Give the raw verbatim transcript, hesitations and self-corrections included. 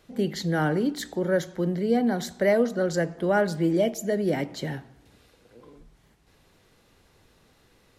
Antics nòlits correspondrien als preus dels actuals bitllets de viatge.